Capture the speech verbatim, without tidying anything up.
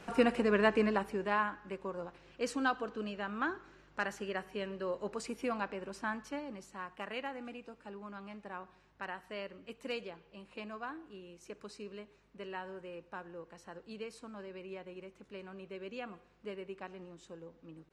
Opciones que de verdad tiene la ciudad de Córdoba. Es una oportunidad más para seguir haciendo oposición a Pedro Sánchez en esa carrera de méritos que algunos han entrado para hacer estrella en Génova y, si es posible, del lado de Pablo Casado. Y de eso no debería de ir este pleno, ni deberíamos de dedicarle ni un solo minuto.